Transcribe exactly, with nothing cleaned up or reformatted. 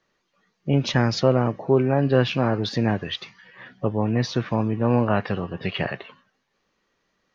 این چند سال هم کلاً جشن و عروسی نداشتیم و با نصف فامیلامون قطع رابطه کردیم.